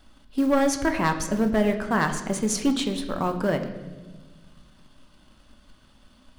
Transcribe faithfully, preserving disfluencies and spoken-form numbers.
He was, perhaps, of a better class, as his features were all good.